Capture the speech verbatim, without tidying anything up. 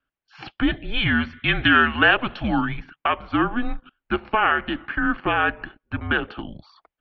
spent years in their laboratories observing the fire that purified the metals.